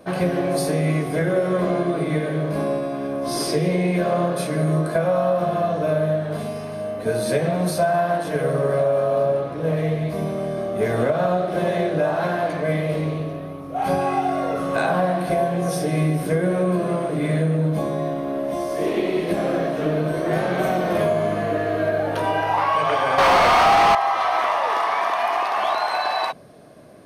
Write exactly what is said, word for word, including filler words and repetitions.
I can see through you, see your true colors, 'cause inside you're ugly, you're ugly like me. I can see through you, see your true colors.